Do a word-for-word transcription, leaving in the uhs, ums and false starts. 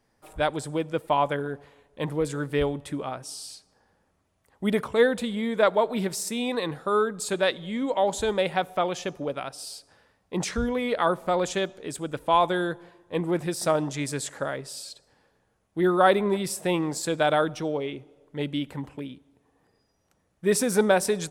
that was with the Father and was revealed to us. We declare to you that what we have seen and heard, so that you also may have fellowship with us. And truly our fellowship is with the Father and with his Son, Jesus Christ. We are writing these things so that our joy may be complete. This is a message